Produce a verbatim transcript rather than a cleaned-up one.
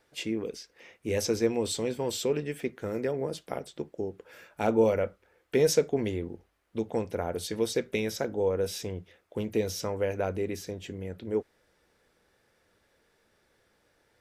ativas. E essas emoções vão solidificando em algumas partes do corpo. Agora, pensa comigo, do contrário, se você pensa agora assim, com intenção verdadeira e sentimento, meu